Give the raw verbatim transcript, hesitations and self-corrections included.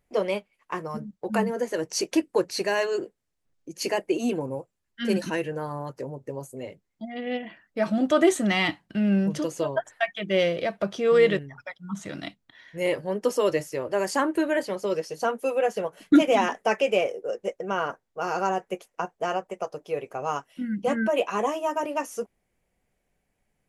とね、あの、お金を出せばち結構違う、違っていいもの、手に入るなーって思ってますね。えー、いや、本当ですね。うん、ほんちょとっとそう。出すだけで、やっぱ キューオーエル って上がりますよね。ね、ほんとそうですよ。だからシャンプーブラシもそうですよ。シャンプーブラシも手であだけで、でまあ、まあ洗ってき、あ洗ってた時よりかは、うんやっうんぱり洗い上がりがす